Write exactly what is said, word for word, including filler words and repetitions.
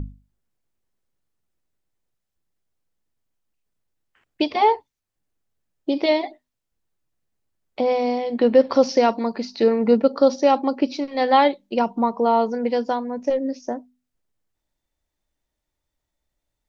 Bir de bir de eee, göbek kası yapmak istiyorum. Göbek kası yapmak için neler yapmak lazım? Biraz anlatır mısın?